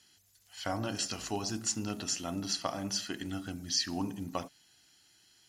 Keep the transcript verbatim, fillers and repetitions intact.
Ferner ist er Vorsitzender des Landesvereins für Innere Mission in Bad.